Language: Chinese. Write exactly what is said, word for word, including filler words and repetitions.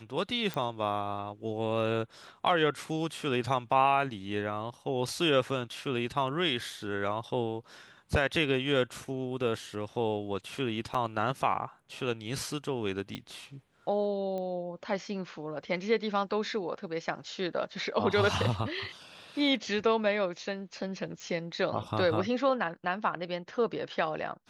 很多地方吧，我二月初去了一趟巴黎，然后四月份去了一趟瑞士，然后在这个月初的时候，我去了一趟南法，去了尼斯周围的地区。哦，太幸福了！天，这些地方都是我特别想去的，就是欧洲的天，啊一直都没有申申成签证。啊哈对，我哈听说南南法那边特别漂亮。